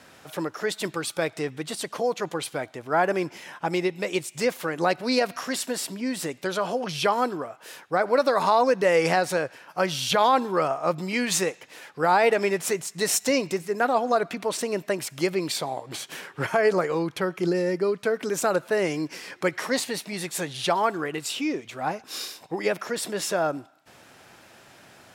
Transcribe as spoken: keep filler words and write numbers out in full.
from a Christian perspective, but just a cultural perspective, right? I mean, I mean, it, it's different. Like we have Christmas music. There's a whole genre, right? What other holiday has a, a genre of music, right? I mean, it's it's distinct. It's not a whole lot of people singing Thanksgiving songs, right? Like, oh, turkey leg, oh, turkey leg. It's not a thing. But Christmas music's a genre, and it's huge, right? Where we have Christmas... Um,